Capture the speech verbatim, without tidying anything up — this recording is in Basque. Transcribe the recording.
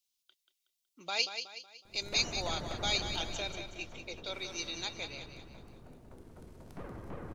Bai hemengoak bai atzerritik etorri direnak ere.